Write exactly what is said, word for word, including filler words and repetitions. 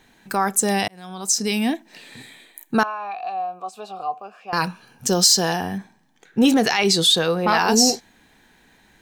karten en allemaal dat soort dingen. Maar het uh, was best wel grappig. Ja, het was uh, niet met ijs of zo, helaas. Maar hoe...